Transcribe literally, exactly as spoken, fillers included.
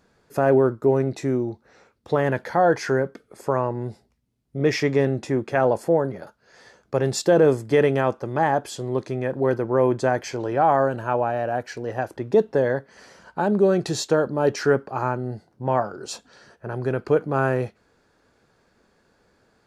If I were going to plan a car trip from Michigan to California, but instead of getting out the maps and looking at where the roads actually are and how I actually have to get there, I'm going to start my trip on Mars. And I'm going to put my